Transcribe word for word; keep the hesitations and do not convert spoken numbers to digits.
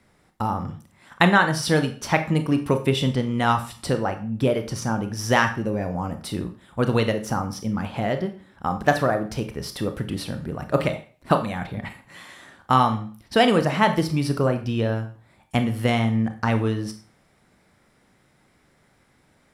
Um, I'm not necessarily technically proficient enough to like get it to sound exactly the way I want it to, or the way that it sounds in my head. Um, but that's where I would take this to a producer and be like, okay, help me out here. Um, so anyways, I had this musical idea, and then I was